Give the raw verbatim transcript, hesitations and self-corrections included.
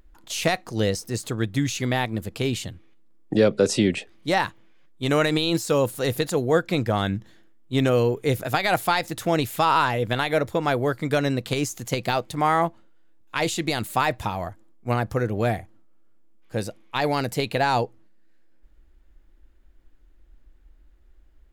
checklist is to reduce your magnification. Yep, that's huge. Yeah. You know what I mean? So if if it's a working gun, you know, if, if I got a five to twenty-five and I got to put my working gun in the case to take out tomorrow, I should be on five power when I put it away because I want to take it out